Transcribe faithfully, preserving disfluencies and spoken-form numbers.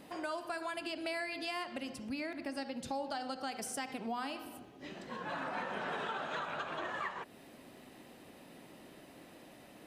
I don't know if I want to get married yet, but it's weird because I've been told I look like a second wife.